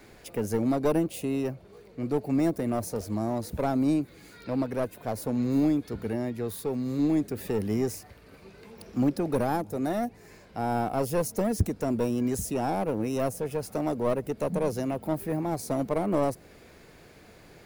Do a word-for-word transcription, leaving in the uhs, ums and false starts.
Quer dizer, uma garantia, um documento em nossas mãos, para mim é uma gratificação muito grande, eu sou muito feliz, muito grato, né? As gestões que também iniciaram e essa gestão agora que está trazendo a confirmação para nós.